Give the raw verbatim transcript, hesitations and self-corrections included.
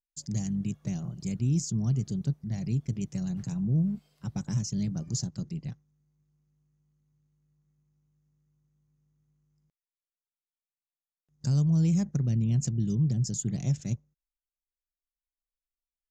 dan detail. Jadi semua dituntut dari kedetailan kamu, apakah hasilnya bagus atau tidak. Kalau mau lihat perbandingan sebelum dan sesudah efek,